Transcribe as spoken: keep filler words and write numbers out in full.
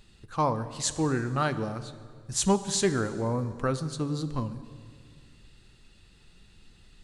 The collar, he sported an eyeglass and smoked a cigarette while in the presence of his opponent.